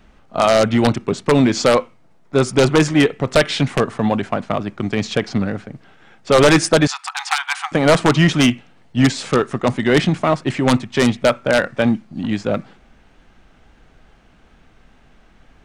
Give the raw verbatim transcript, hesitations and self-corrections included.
Uh, do you want to postpone this? So there's, there's basically a protection for, for modified files. It contains checksum and everything. So that is, that is an entirely different thing. And that's what usually used for, for configuration files. If you want to change that there, then use that.